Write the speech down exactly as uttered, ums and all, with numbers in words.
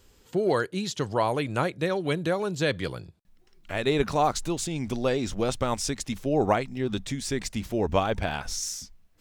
four east of Raleigh, Knightdale, Wendell, and Zebulon. At eight o'clock, still seeing delays westbound sixty-four right near the two sixty-four bypass.